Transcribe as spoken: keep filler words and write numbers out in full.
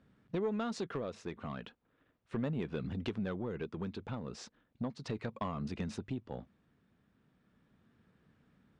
"They will massacre us," they cried, for many of them had given their word at the Winter Palace not to take up arms against the people.